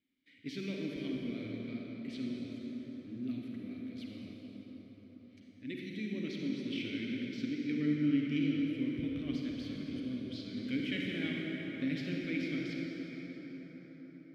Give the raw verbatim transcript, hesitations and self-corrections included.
It's a lot of hard work, but it's a lot of loved work as well. And if you do want to sponsor the show, you can submit your own idea for a podcast episode as well. So go check it out. There's no place like it.